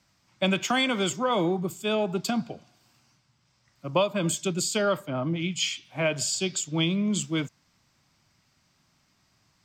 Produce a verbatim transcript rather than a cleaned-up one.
And the train of his robe filled the temple. Above him stood the seraphim. Each had six wings. With